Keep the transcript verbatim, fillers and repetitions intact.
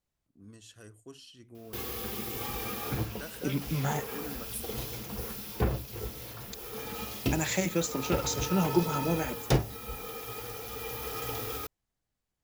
مش هيخش جون المنتخب ما غير المكسوب. انا خايف يا اسطى، برشلونه برشلونه هجومها مرعب.